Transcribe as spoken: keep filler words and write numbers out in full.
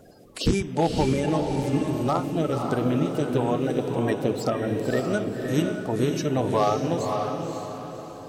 ki bo pomenil znatno razbremenitev tovornega prometa v samem Trebnjem in povečano varnost